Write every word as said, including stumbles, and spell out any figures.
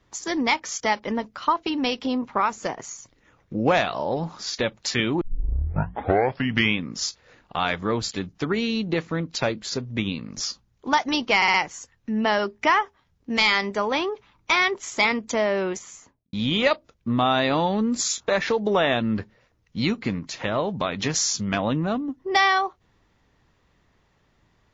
What's the next step in the coffee-making process? Well, step two, coffee beans. I've roasted three different types of beans. Let me guess. Mocha, Mandling, and Santos. Yep, my own special blend. You can tell by just smelling them? No.